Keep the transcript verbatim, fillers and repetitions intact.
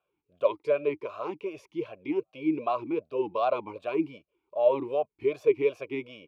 Doctor نے کہا کہ اس کی ہڈیاں تین ماہ میں دوبارہ بڑھ جائیں گی اور وہ پھر سے کھیل سکے گی۔